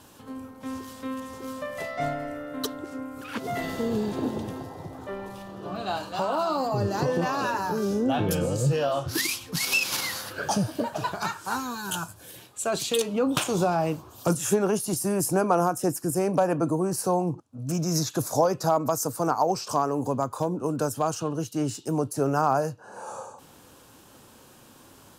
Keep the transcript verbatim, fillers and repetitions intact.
Oh là là. Danke, sehr. Ist das schön, jung zu sein. Also ich finde richtig süß, ne? Man hat es jetzt gesehen bei der Begrüßung, wie die sich gefreut haben, was da von der Ausstrahlung rüberkommt. Und das war schon richtig emotional.